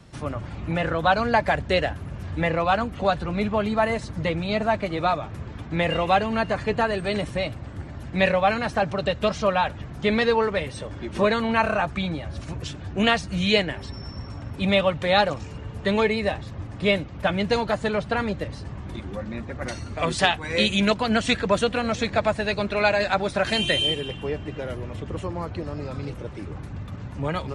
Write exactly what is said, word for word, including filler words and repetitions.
Me robaron la cartera, me robaron cuatro mil bolívares de mierda que llevaba, me robaron una tarjeta del B N C, me robaron hasta el protector solar. ¿Quién me devuelve eso? Fueron unas rapiñas, unas hienas y me golpearon. Tengo heridas. ¿Quién? ¿También tengo que hacer los trámites? Igualmente para... O sea, puede... y, y no, no sois, vosotros no sois capaces de controlar a, a vuestra gente. Mire, les voy a explicar algo. Nosotros somos aquí una unidad administrativa. Bueno,